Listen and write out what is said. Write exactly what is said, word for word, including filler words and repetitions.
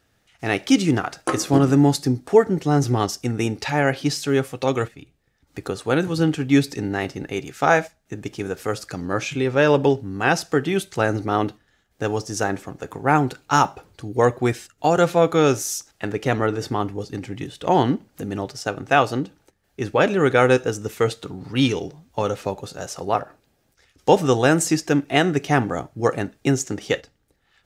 And I kid you not, it's one of the most important lens mounts in the entire history of photography, because when it was introduced in nineteen eighty-five, it became the first commercially available, mass-produced lens mount that was designed from the ground up to work with autofocus. And the camera this mount was introduced on, the Minolta seven thousand, is widely regarded as the first real autofocus S L R. Both the lens system and the camera were an instant hit.